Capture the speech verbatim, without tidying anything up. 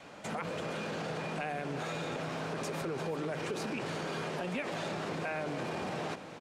trapped. Um, it's a film called Electricity, and yeah, um,